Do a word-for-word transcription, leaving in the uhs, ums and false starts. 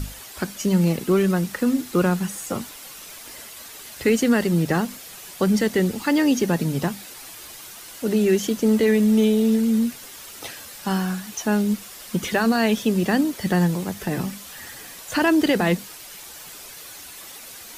박진영의 놀 만큼 놀아봤어. 되지 말입니다. 언제든 환영이지 말입니다. 우리 유시진 대위님. 아, 참 이 드라마의 힘이란 대단한 것 같아요. 사람들의 말